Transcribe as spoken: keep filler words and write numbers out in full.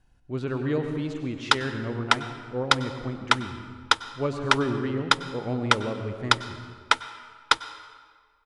Was it a real feast we had shared an overnight, or only a quaint dream? Was Haru real, or only a lovely fancy?